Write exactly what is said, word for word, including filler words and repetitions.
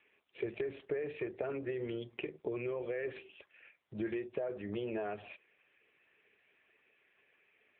Cette espèce est endémique au nord-est de l'État du Minas.